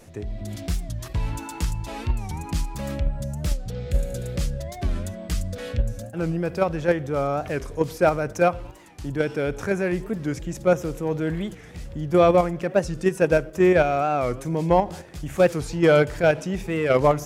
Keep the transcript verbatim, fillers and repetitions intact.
Un animateur, déjà, il doit être observateur, il doit être très à l'écoute de ce qui se passe autour de lui, il doit avoir une capacité de s'adapter à, à tout moment, il faut être aussi créatif et avoir le